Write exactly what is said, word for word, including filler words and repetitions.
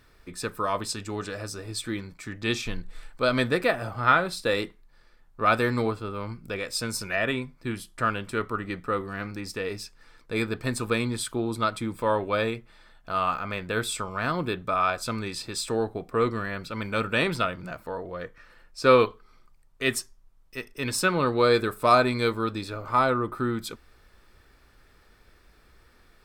except for obviously Georgia has a history and tradition. But, I mean, they got Ohio State right there north of them. They got Cincinnati, who's turned into a pretty good program these days. They got the Pennsylvania schools not too far away. Uh, I mean, they're surrounded by some of these historical programs. I mean, Notre Dame's not even that far away. So it's in a similar way, they're fighting over these Ohio recruits.